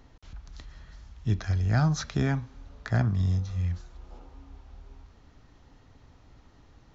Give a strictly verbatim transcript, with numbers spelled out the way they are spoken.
итальянские комедии